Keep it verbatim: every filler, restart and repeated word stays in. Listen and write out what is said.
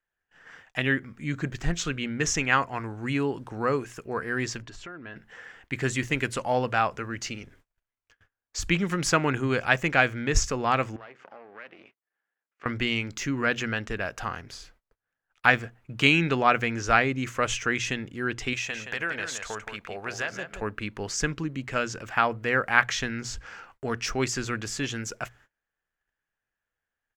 And you're, you could potentially be missing out on real growth or areas of discernment because you think it's all about the routine. Speaking from someone who I think I've missed a lot of life already from being too regimented at times. I've gained a lot of anxiety, frustration, irritation, bitterness, bitterness toward, toward people, people resentment, resentment toward people, simply because of how their actions or choices or decisions affect